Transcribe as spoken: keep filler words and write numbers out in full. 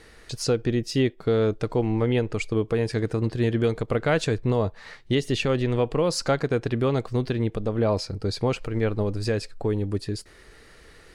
Хочется перейти к такому моменту, чтобы понять, как это внутренне ребенка прокачивать, но есть еще один вопрос, как этот ребенок внутренне подавлялся. То есть можешь примерно вот взять какой-нибудь из...